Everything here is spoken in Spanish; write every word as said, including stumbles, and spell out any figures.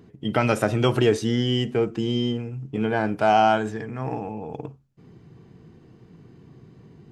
Y cuando está haciendo friecito, tin, y uno levantarse, no.